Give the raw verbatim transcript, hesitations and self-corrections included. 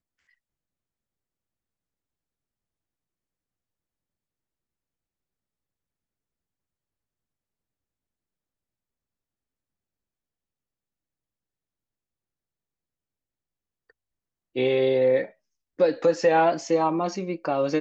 Eh, pues, pues se ha, se ha masificado ese